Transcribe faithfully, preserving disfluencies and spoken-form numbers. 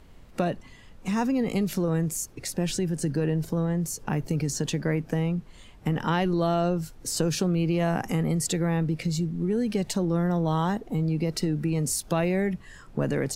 But having an influence, especially if it's a good influence, I think is such a great thing. And I love social media and Instagram because you really get to learn a lot and you get to be inspired, whether it's